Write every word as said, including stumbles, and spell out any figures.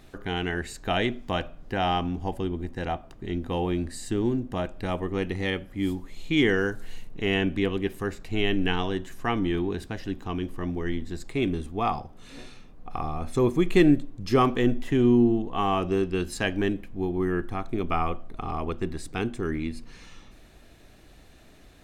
on our Skype, but um, hopefully we'll get that up and going soon. But uh, we're glad to have you here and be able to get firsthand knowledge from you, especially coming from where you just came as well. Uh, so if we can jump into uh, the, the segment where we were talking about uh, with the dispensaries.